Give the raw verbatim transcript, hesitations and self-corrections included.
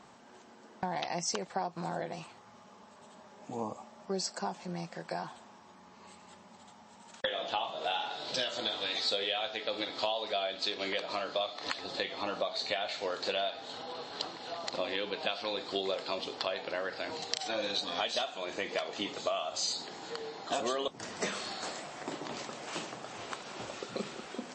Alright, I see a problem already. What? Where's the coffee maker go? Right on top of that. Definitely. So yeah, I think I'm going to call the guy and see if we can get a hundred bucks. He'll take a hundred bucks cash for it today. Oh, you know, but definitely cool that it comes with pipe and everything. That is nice. I definitely think that would heat the bus. We're